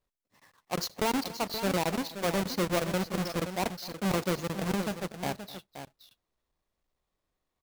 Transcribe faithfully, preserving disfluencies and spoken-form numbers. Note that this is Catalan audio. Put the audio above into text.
Els plans parcel·laris poden ser igualment consultats amb els ajuntaments afectats.